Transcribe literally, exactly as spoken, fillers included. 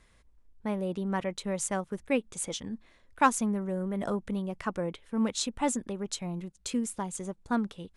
my lady muttered to herself with great decision, crossing the room and opening a cupboard, from which she presently returned with two slices of plum cake.